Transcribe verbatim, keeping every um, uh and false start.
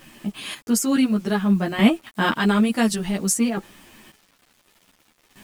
तो सूर्य मुद्रा हम बनाए। अनामिका जो है उसे